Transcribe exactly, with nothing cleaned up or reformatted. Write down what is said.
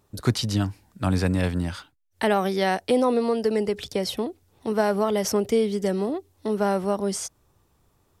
quotidien dans les années à venir? Alors, il y a énormément de domaines d'application. On va avoir la santé, évidemment. On va avoir aussi